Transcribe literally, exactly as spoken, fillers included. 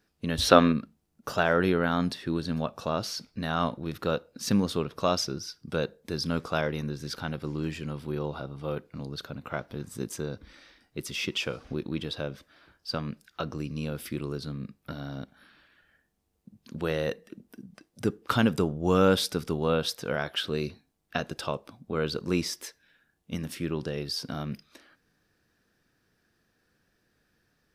you know, some clarity around who was in what class. Now we've got similar sort of classes, but there's no clarity, and there's this kind of illusion of we all have a vote and all this kind of crap. It's, it's a it's a shit show. We we just have some ugly neo-feudalism uh, where the kind of the worst of the worst are actually at the top, whereas at least in the feudal days, um,